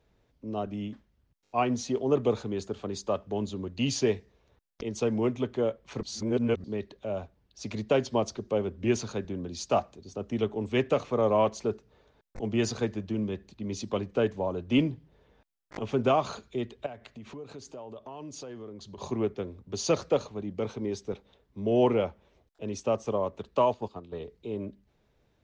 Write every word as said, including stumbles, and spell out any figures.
na die A N C onderburgemeester van die stad, Bonzo Modise, en sy moontlike versinge met 'n uh, sekuriteitsmaatskappy wat besigheid doen met die stad. Dit is natuurlik onwettig vir 'n raadslid om besigheid te doen met die munisipaliteit waar hulle dien. En vandag het ek die voorgestelde aansuiweringsbegroting besigtig wat die burgemeester môre in die stadsraad ter tafel gaan lê. En